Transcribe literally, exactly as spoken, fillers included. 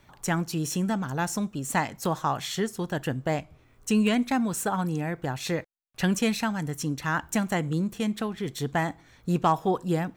将举行的马拉松比赛做好十足的准备。警员詹姆斯·奥尼尔表示，成千上万的警察将在明天周日值班，以保护沿